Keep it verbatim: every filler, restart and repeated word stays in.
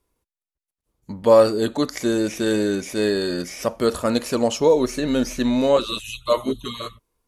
Bah, écoute, c'est, c'est, c'est, ça peut être un excellent choix aussi, même si moi, je, je t'avoue que